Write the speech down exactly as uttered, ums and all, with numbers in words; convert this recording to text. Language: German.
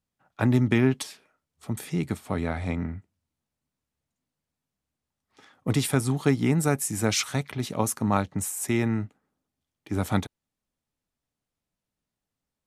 an dem Bild vom Fegefeuer hängen. Und ich versuche jenseits dieser schrecklich ausgemalten Szenen, dieser Fantasie,